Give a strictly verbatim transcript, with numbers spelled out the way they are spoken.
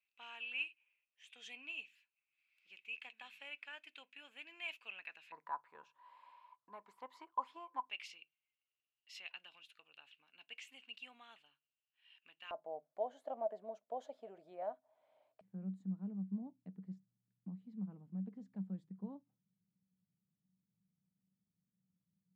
πάλι στο Zenith. Γιατί κατάφερε κάτι το οποίο δεν είναι εύκολο να καταφέρει κάποιος. Να επιστρέψει, όχι να παίξει σε ανταγωνιστικό πρωτάθλημα, να παίξει στην εθνική ομάδα. Μετά από πόσους τραυματισμούς, πόσα χειρουργία. Και θεωρώ ότι σε μεγάλο βαθμό έπαιξες, όχι σε μεγάλο βαθμό, έπαιξες καθοριστικό